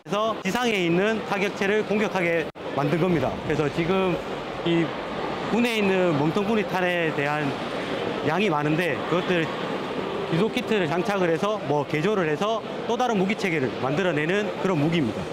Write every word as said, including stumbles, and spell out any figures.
그래서 지상에 있는 타격체를 공격하게 만든 겁니다. 그래서 지금 이 군에 있는 멍텅구리탄에 대한 양이 많은데 그것들 기소 키트를 장착을 해서 뭐 개조를 해서 또 다른 무기 체계를 만들어내는 그런 무기입니다.